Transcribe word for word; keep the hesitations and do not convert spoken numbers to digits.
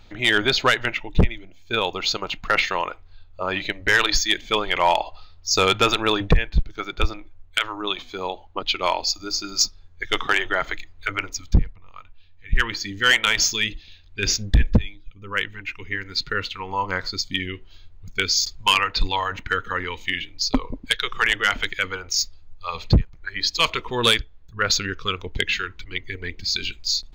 Here, this right ventricle can't even fill. There's so much pressure on it. Uh, you can barely see it filling at all. So it doesn't really dent because it doesn't ever really fill much at all. So this is echocardiographic evidence of tamponade. And here we see very nicely this denting of the right ventricle here in this parasternal long axis view with this moderate to large pericardial effusion. So echocardiographic evidence of tamponade. You still have to correlate the rest of your clinical picture to make, make decisions.